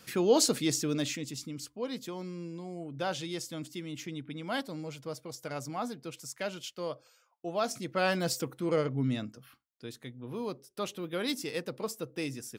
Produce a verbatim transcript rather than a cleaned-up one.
Философ, если вы начнете с ним спорить, он, ну, даже если он в теме ничего не понимает, он может вас просто размазать, потому что скажет, что у вас неправильная структура аргументов. То есть, как бы вы вот, то, что вы говорите, это просто тезисы.